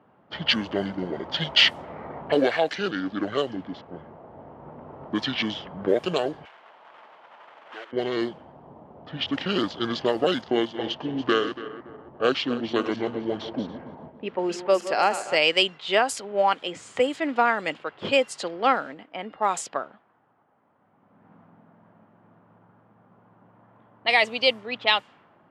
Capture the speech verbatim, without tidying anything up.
Teachers don't even want to teach. Oh, well, how can they if they don't have no discipline? The teachers walking out, don't want to teach the kids, and it's not right for a school that actually was like a number one school. People who spoke to us say they just want a safe environment for kids to learn and prosper. Now, guys, we did reach out